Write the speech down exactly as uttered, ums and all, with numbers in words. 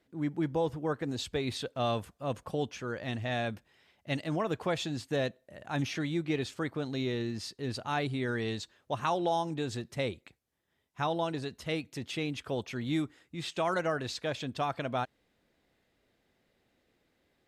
we we both work in the space of of culture and have, and, and one of the questions that I'm sure you get as frequently as, as I hear is, well, how long does it take? How long does it take to change culture? You you started our discussion talking about